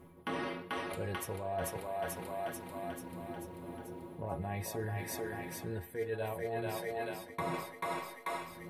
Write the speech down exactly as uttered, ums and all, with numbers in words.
but it's a lot, it's a lot, it's a lot, it's a lot, it's a lot, it's a lot, it's a lot nicer, nicer, nicer than the faded out ones.